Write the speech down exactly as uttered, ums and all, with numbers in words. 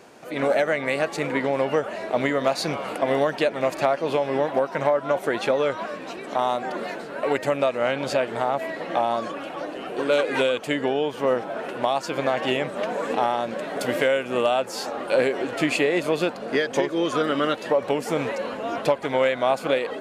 You know, everything they had seemed to be going over and we were missing and we weren't getting enough tackles on, we weren't working hard enough for each other, and we turned that around in the second half, and the, the two goals were massive in that game. And to be fair to the lads, uh, Touches was it? Yeah, two both, goals in a minute. Both of them tucked them away massively.